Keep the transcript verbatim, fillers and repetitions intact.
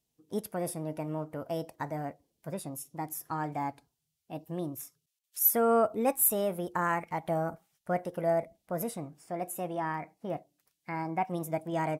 each position you can move to eight other positions. That's all that it means. So let's say we are at a particular position. So let's say we are here, and that means that we are at